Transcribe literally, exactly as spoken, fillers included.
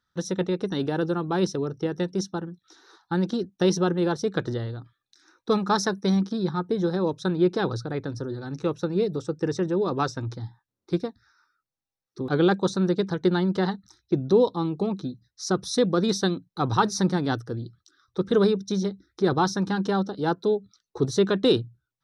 से कटेगा कितना, ग्यारह दूना बाईस है, वरती आते हैं तीस बार में, यानी कि तेईस बार में ग्यारह से कट जाएगा। तो हम कह सकते हैं कि यहाँ पे जो है ऑप्शन ये क्या होगा, इसका राइट आंसर हो जाएगा, यानी कि ऑप्शन ये दो सौ तिरसठ जो वो अभाज्य संख्या है। ठीक है, तो अगला क्वेश्चन देखिए थर्टी नाइन क्या है कि दो अंकों की सबसे बड़ी अभाज्य संख्या ज्ञात करिए। तो फिर वही चीज़ है कि अभाज्य संख्या क्या होता है, या तो खुद से कटे